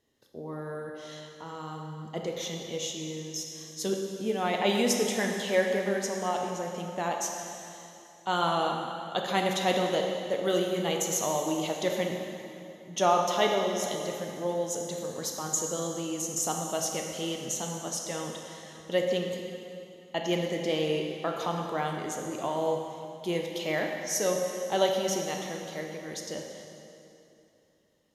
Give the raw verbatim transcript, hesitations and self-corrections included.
or um, addiction issues. So, you know, I, I use the term caregivers a lot because I think that's um, a kind of title that, that really unites us all. We have different job titles and different roles and different responsibilities, and some of us get paid and some of us don't. But I think at the end of the day, our common ground is that we all give care. So I like using that term caregivers to